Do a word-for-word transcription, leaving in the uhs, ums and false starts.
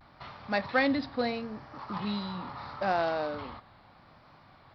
My friend is playing the uh,